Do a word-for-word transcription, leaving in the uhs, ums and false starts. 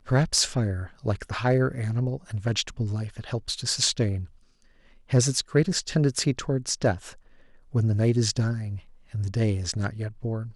Perhaps fire, like the higher animal and vegetable life it helps to sustain, has its greatest tendency towards death when the night is dying and the day is not yet born.